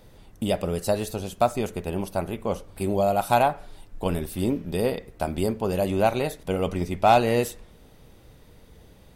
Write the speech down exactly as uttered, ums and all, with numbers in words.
y aprovechar estos espacios que tenemos tan ricos aquí en Guadalajara con el fin de también poder ayudarles, pero lo principal es